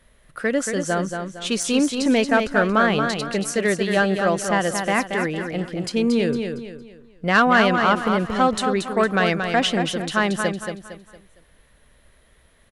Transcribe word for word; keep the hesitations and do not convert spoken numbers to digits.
criticism, she seemed to make up her mind to consider the young girl satisfactory and continued. Now I am often impelled to record my impressions of times of